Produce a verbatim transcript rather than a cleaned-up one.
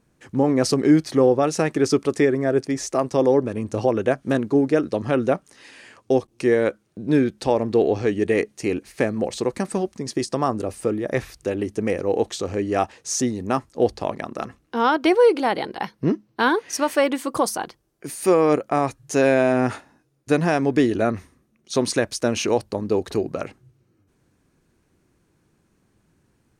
Många som utlovar säkerhetsuppdateringar ett visst antal år men inte håller det. Men Google, de höll det. Och eh, nu tar de då och höjer det till fem år. Så då kan förhoppningsvis de andra följa efter lite mer och också höja sina åtaganden. Ja, det var ju glädjande. Mm. Ja, så varför är du förkrossad? För att eh, den här mobilen som släpps den tjugoåttonde oktober.